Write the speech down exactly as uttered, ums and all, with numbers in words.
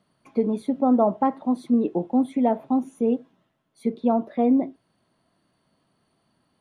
Ce n'est cependant pas transmis au consulat français, ce qui entraîne